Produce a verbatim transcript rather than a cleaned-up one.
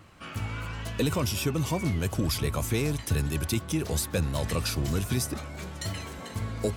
Eller kanskje København med koselige kaféer, trendy butikker og spennende attraksjoner frister?